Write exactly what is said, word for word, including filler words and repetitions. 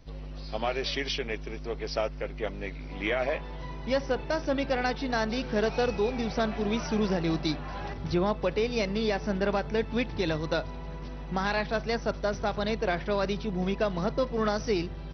हमारे शीर्ष नेतृत्व के साथ करके हमने लिया है। या सत्ता समीकरणाची नांदी खरं तर दोन दिवसांपूर्वी सुरू झाली होती, जेव्हा पटेल यांनी या संदर्भातलं ट्विट केलं होतं। महाराष्ट्रातल्या सत्ता स्थापनेत राष्ट्रवादीची भूमिका महत्त्वपूर्ण असेल